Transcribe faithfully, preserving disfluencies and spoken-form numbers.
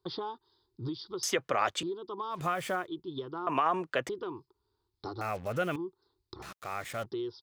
विश्वस्य प्राचीनतमा भाषा इति यदा मां कथितं तदा वदनं प्रकाशते स्म।